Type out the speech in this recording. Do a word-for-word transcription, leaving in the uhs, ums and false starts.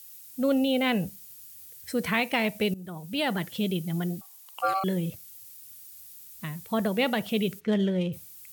นู่นนี่นั่นสุดท้ายกลายเป็นดอกเบี้ยบัตรเครดิตเนี่ยมันเลยอ่ะพอดอกเบี้ยบัตรเครดิตเกินเลย